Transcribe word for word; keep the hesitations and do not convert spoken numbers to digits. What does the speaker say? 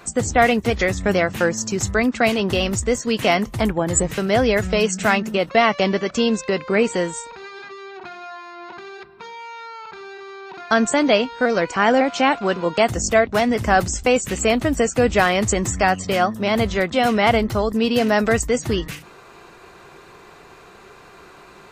the starting pitchers for their first two spring training games this weekend, and one is a familiar face trying to get back into the team's good graces. On Sunday, hurler Tyler Chatwood will get the start when the Cubs face the San Francisco Giants in Scottsdale, manager Joe Maddon told media members this week.